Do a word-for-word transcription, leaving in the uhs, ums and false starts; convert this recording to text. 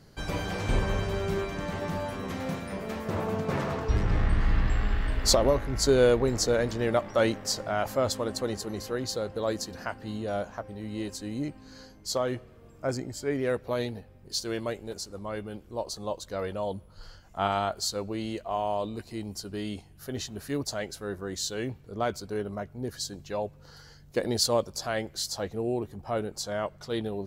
So welcome to Winter Engineering Update, uh, first one of twenty twenty-three, so belated happy uh, happy new year to you. So as you can see, the aeroplane is still in maintenance at the moment, lots and lots going on. Uh, so we are looking to be finishing the fuel tanks very, very soon. The lads are doing a magnificent job, getting inside the tanks, taking all the components out, cleaning all